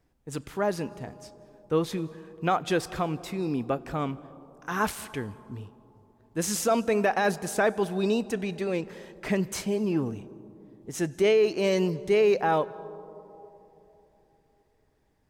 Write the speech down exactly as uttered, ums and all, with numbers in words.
It's a present tense. Those who not just come to me, but come after me. This is something that as disciples we need to be doing continually. It's a day in, day out.